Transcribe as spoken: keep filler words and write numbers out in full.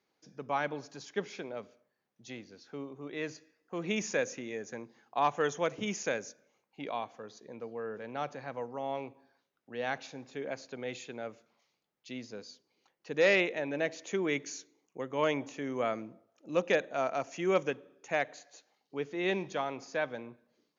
the Bible's description of Jesus, who, who is who he says he is, and offers what he says he offers in the Word, and not to have a wrong reaction to estimation of Jesus. Today and the next two weeks, we're going to um, look at a, a few of the texts within John seven